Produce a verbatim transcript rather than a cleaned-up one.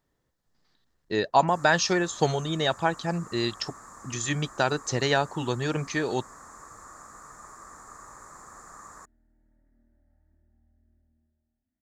E, ama ben şöyle somonu yine yaparken e, çok cüzi miktarda tereyağı kullanıyorum ki o